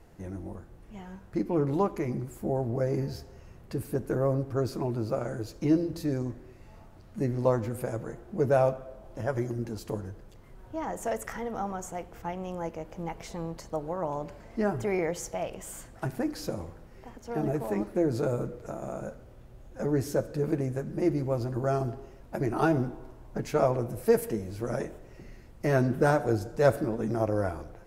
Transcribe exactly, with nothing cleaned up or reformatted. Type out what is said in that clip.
anymore. Yeah. People are looking for ways to fit their own personal desires into the larger fabric without having them distorted. Yeah, so it's kind of almost like finding like a connection to the world yeah. through your space. I think so. That's really and cool. And I think there's a, uh, a receptivity that maybe wasn't around. I mean, I'm a child of the fifties, right? And that was definitely not around.